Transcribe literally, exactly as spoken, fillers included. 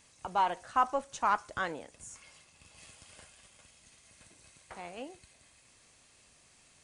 about a cup of chopped onions. Okay.